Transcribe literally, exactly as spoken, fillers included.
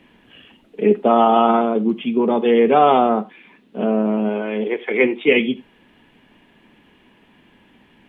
Eta gutxi gora behera uh, referentzia egiten